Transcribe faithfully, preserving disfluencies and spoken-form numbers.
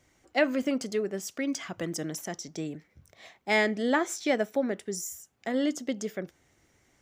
Everything to do with the sprint happened on a Saturday. And last year, the format was a little bit different.